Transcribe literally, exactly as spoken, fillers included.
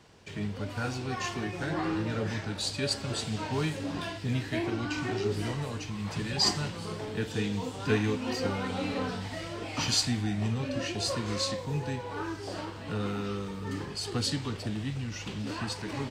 Они показывают, что и как. Они работают с тестом, с мукой. Для них это очень оживленно, очень интересно. Это им дает э, счастливые минуты, счастливые секунды. Э, спасибо телевидению, что у них есть такой